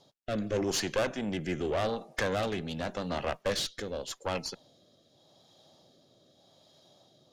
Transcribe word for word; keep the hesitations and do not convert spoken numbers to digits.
En velocitat individual quedà eliminat en la repesca dels quarts de final.